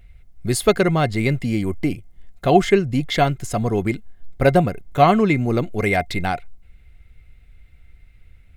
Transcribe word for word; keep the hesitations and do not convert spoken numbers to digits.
விஸ்வகர்மா ஜெயந்தியையொட்டி கௌஷல் தீக்ஷாந்த் சமரோவில் பிரதமர் காணொலி மூலம் உரையாற்றினார்.